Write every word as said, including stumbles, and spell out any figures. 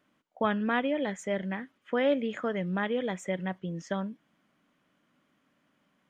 Juan Mario Laserna fue el hijo de Mario Laserna Pinzón.